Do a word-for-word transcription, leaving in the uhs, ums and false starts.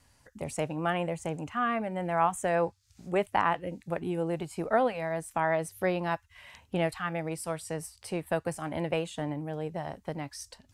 They're saving money, they're saving time, and then they're also, with that, and what you alluded to earlier, as far as freeing up, you know, time and resources to focus on innovation and really the, the next